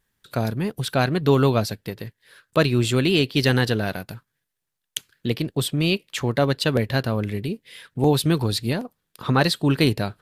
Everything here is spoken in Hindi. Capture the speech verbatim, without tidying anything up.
कार में उस कार में दो लोग आ सकते थे, पर यूजुअली एक ही जना चला रहा था। लेकिन उसमें एक छोटा बच्चा बैठा था ऑलरेडी, वो उसमें घुस गया, हमारे स्कूल का ही था।